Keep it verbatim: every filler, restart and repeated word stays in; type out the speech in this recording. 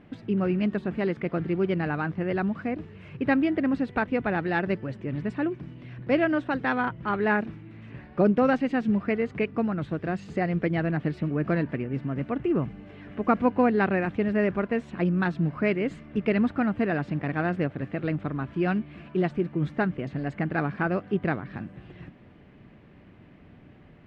y movimientos sociales que contribuyen al avance de la mujer, y también tenemos espacio para hablar de cuestiones de salud. Pero nos faltaba hablar con todas esas mujeres que, como nosotras, se han empeñado en hacerse un hueco en el periodismo deportivo. Poco a poco en las redacciones de deportes hay más mujeres y queremos conocer a las encargadas de ofrecer la información y las circunstancias en las que han trabajado y trabajan.